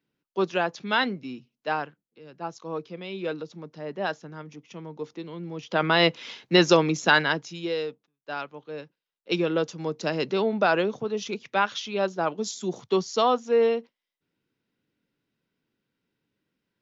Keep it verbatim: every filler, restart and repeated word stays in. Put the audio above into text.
قدرتمندی در دستگاه حاکمه ایالات متحده هستن. همونجور که شما گفتین اون مجتمع نظامی صنعتی در واقع ایالات متحده اون برای خودش یک بخشی از در واقع سوخت و ساز